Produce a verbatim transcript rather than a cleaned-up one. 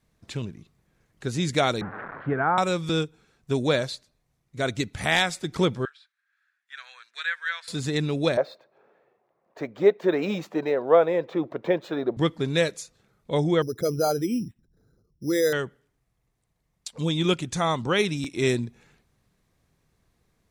opportunity because he's got to get out of the, the West, got to get past the Clippers, you know, and whatever else is in the West to get to the East and then run into potentially the Brooklyn Nets or whoever comes out of the East. Where when you look at Tom Brady and